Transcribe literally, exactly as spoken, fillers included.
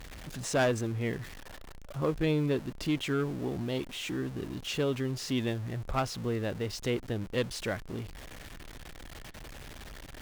emphasize them here, hoping that the teacher will make sure that the children see them and possibly that they state them abstractly.